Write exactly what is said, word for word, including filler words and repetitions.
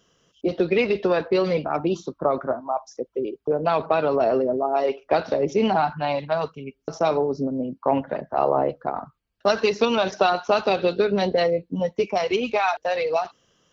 ja tu gribi, tu vari pilnībā visu programmu apskatīt, jo nav paralēlie laiki. Katrai zinātnē ir veltīta sava uzmanība konkrētā laikā. Latvijas Universitātes atvērto durvju nedēļa ne tikai Rīgā, bet arī Latvijā.